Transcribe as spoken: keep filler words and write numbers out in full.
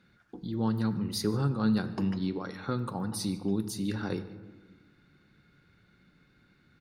以往有唔少香港人誤以為香港自古只係